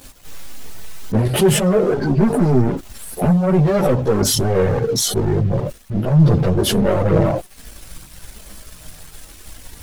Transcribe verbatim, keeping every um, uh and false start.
熱中症、よくあんまり出なかったですね。そういうの。何だったんでしょうね、あれは。